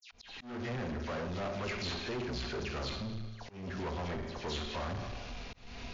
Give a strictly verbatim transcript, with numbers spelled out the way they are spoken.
"You again, if I am not much mistaken," said Johnson, pointing to a hummock close by.